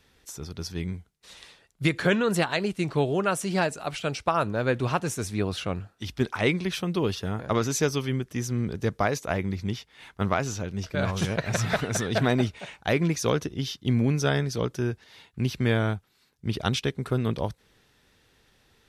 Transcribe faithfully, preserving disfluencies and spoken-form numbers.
Also deswegen... Wir können uns ja eigentlich den Corona-Sicherheitsabstand sparen, ne? Weil du hattest das Virus schon. Ich bin eigentlich schon durch, ja. ja. Aber es ist ja so wie mit diesem, der beißt eigentlich nicht. Man weiß es halt nicht genau. Ja. Also, also ich meine, ich, eigentlich sollte ich immun sein. Ich sollte nicht mehr mich anstecken können und auch